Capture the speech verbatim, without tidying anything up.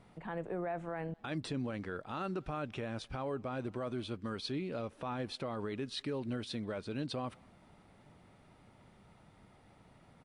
kind of irreverent. I'm Tim Wenger on the podcast powered by the Brothers of Mercy, a five-star rated skilled nursing residence off